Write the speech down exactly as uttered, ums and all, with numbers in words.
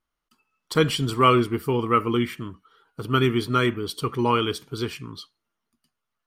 Tensions rose before the revolution, as many of his neighbours took loyalist positions.